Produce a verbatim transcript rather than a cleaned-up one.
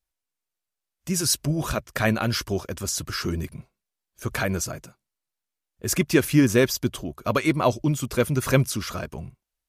Dieses Buch hat keinen Anspruch, etwas zu beschönigen. Für keine Seite. Es gibt hier viel Selbstbetrug, aber eben auch unzutreffende Fremdzuschreibungen.